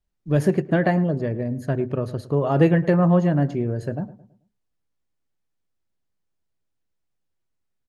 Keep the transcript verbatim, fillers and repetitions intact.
वैसे कितना टाइम लग जाएगा इन सारी प्रोसेस को? आधे घंटे में हो जाना चाहिए वैसे ना?